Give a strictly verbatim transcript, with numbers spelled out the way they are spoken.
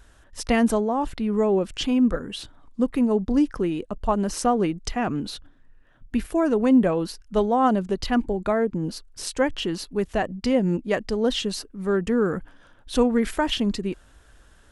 stands a lofty row of chambers, looking obliquely upon the sullied Thames. Before the windows, the lawn of the Temple Gardens stretches with that dim yet delicious verdure, so refreshing to the